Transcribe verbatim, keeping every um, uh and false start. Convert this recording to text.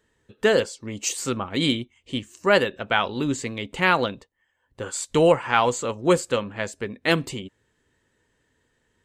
This reached Sima Yi. He fretted about losing a talent. The storehouse of wisdom has been emptied.